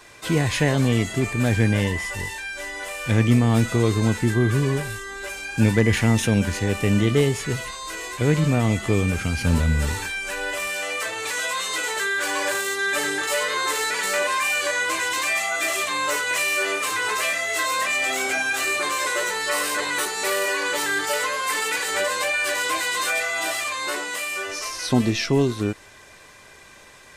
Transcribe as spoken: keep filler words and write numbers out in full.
qui a charmé toute ma jeunesse, redis-moi encore comme au plus beau jour nos belles chansons que certaines délaissent, redis-moi encore nos chansons d'amour. Ce sont des choses